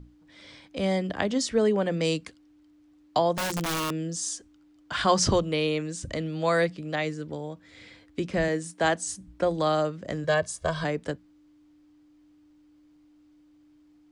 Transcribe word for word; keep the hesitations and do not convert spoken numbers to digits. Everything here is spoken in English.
And I just really want to make all these names household names and more recognizable, because that's the love and that's the hype that